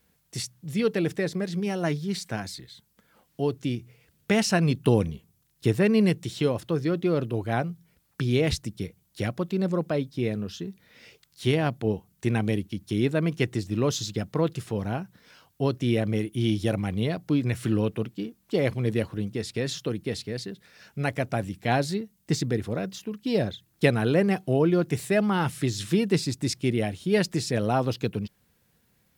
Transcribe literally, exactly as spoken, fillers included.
τις δύο τελευταίες μέρες μια αλλαγή στάσης. Ότι πέσαν οι τόνοι. Και δεν είναι τυχαίο αυτό, διότι ο Ερντογάν πιέστηκε και από την Ευρωπαϊκή Ένωση και από την Αμερική. Και είδαμε και τις δηλώσεις για πρώτη φορά ότι η, Αμερ... η Γερμανία, που είναι φιλότουρκη και έχουν διαχρονικές σχέσεις, ιστορικές σχέσεις, να καταδικάζει τη συμπεριφορά της Τουρκίας και να λένε όλοι ότι θέμα αμφισβήτησης της κυριαρχίας της Ελλάδος και των